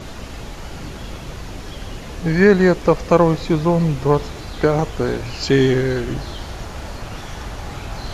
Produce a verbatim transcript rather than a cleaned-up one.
Виолетта, второй сезон, двадцать пятая серия.